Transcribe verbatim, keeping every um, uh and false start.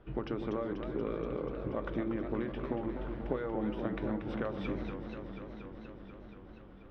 Počeo se baviti uh, aktivnije politikom, pojavom Stranke demokratske akcije.